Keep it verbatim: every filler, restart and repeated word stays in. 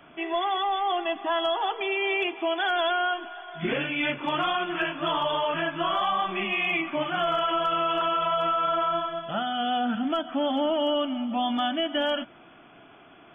ایمان طلا می کنم، گریه کنان رضا رضا می کنم. قهر مکن با من در